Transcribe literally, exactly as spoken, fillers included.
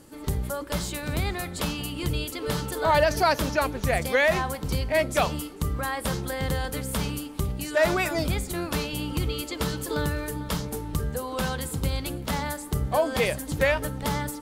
Focus your energy. You need to move to All right, let's try some jumping jacks. Ready? And go. Rise up, let others see. You Stay with me. History. You need to move to learn. The world is spinning fast. Oh yeah. Step.